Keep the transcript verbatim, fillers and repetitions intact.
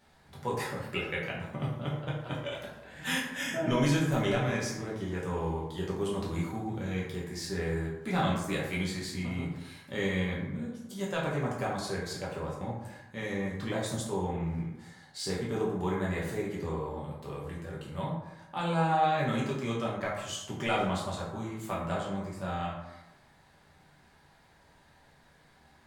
Το πότε πλέον έκανα. Νομίζω ότι θα μιλάμε σίγουρα και για το, και για το κόσμο του ήχου ε, και της ε, πιθανόν της διαφήμισης ή ε, και για τα επαγγελματικά μας σε, σε κάποιο βαθμό. Ε, τουλάχιστον στο, σε επίπεδο που μπορεί να ενδιαφέρει και το, το ευρύτερο κοινό. Αλλά εννοείται ότι όταν κάποιος του κλάδου μας μας ακούει, φαντάζομαι ότι θα